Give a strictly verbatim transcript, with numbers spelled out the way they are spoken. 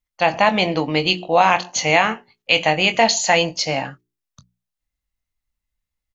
tratamendu medikua hartzea eta dietaz zaintzea.